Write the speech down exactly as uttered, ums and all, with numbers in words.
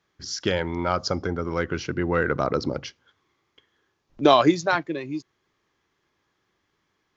game, not something that the Lakers should be worried about as much. No, he's not gonna. He's